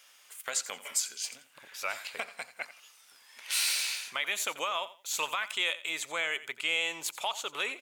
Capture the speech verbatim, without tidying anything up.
press conferences. You know? Exactly. Magnificent. Well, Slovakia is where it begins, possibly